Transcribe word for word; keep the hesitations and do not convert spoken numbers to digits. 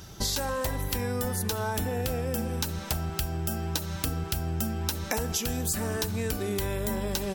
Shine fills my head, and dreams hang in the air.